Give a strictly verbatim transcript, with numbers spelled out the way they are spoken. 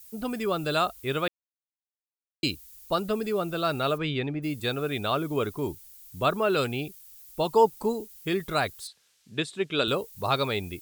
పంతొమ్మిది వందల ఇరవై పంతొమ్మిది వందల నలభై ఎనిమిది జనవరి నాలుగు వరకు బర్మాలోని పకోక్కు హిల్ ట్రాక్ట్స్ డిస్ట్రిక్ట్లలో భాగమైంది.